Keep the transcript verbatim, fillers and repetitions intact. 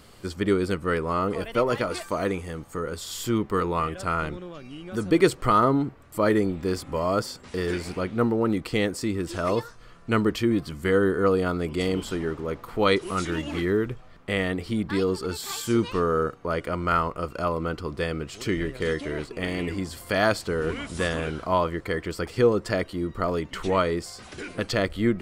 This video isn't very long. It felt like I was fighting him for a super long time. The biggest problem fighting this boss is, like, number one, you can't see his health. Number two, it's very early on in the game, so you're like quite under geared. And he deals a super like amount of elemental damage to your characters, and he's faster than all of your characters. Like, he'll attack you probably twice, attack you